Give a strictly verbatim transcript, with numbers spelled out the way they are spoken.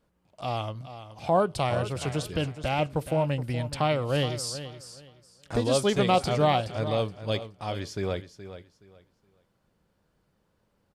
um, hard tires, which have just been bad performing the entire race. They just leave them out to dry. I love, like, obviously, like,